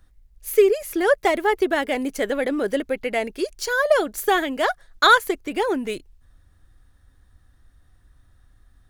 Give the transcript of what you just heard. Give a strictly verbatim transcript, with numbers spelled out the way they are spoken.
సిరీస్లో తర్వాతి భాగాన్ని చదవడం మొదలుపెట్టడానికి చాలా ఉత్సాహంగా, ఆసక్తిగా ఉంది!